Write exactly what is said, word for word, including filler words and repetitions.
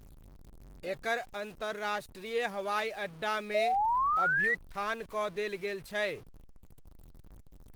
एकर अन्तर्राष्ट्रीय हवाइ अड्डामे अभ्युत्थान कऽ देल गेल छै।